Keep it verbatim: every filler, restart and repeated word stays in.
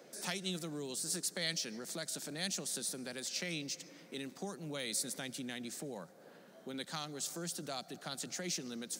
Tightening of the rules, this expansion reflects a financial system that has changed in important ways since nineteen ninety-four, when the Congress first adopted concentration limits